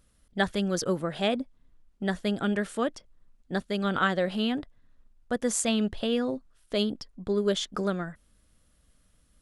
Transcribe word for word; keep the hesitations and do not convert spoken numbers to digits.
Nothing was overhead, nothing underfoot, nothing on either hand, but the same pale, faint, bluish glimmer.